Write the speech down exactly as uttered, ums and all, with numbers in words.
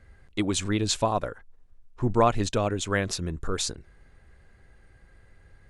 It was Rita's father, who brought his daughter's ransom in person.